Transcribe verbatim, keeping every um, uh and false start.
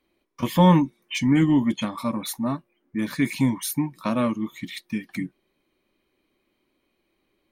Чулуун чимээгүй гэж анхааруулснаа "Ярихыг хэн хүснэ, гараа өргөх хэрэгтэй" гэв.